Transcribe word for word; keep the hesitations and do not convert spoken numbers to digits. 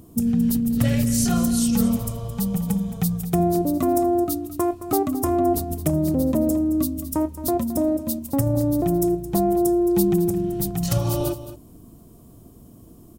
Legs so strong.